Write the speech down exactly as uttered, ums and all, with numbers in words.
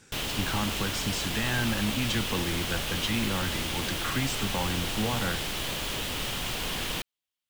In conflicts in Sudan and Egypt believe that the G E R D will decrease the volume of water